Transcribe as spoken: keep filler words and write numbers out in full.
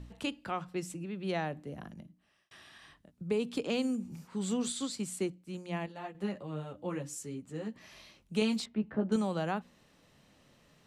Erkek kahvesi gibi bir yerdi yani. Belki en huzursuz hissettiğim yerlerde orasıydı. Genç bir kadın olarak